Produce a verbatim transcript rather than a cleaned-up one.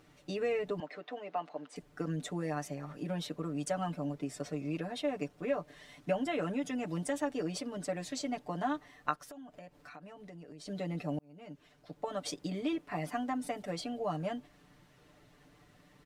이외에도 뭐 교통위반 범칙금 조회하세요. 이런 식으로 위장한 경우도 있어서 유의를 하셔야겠고요. 명절 연휴 중에 문자 사기 의심 문자를 수신했거나 악성 앱 감염 등이 의심되는 경우에는 국번 없이 일일팔 상담센터에 신고하면